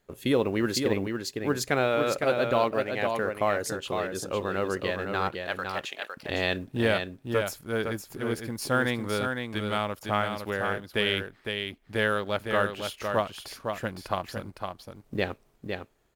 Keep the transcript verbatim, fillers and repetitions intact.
field, and we were just getting, we were just getting, we're just kind of, just kind of a dog running a dog after running a car, after essentially, car, just over and over again, and not ever catching it. And yeah, and yeah, that's, that's, it's, it was concerning, it was concerning the, the, the amount of times, amount of where, times they, where they, their left guard just trucked Trenton Thompson. Thompson. Yeah, yeah.